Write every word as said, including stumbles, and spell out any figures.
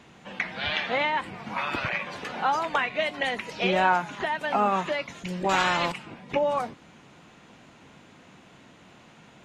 Yeah. Oh my goodness. Eight, yeah. seven, oh, six, wow. five, four.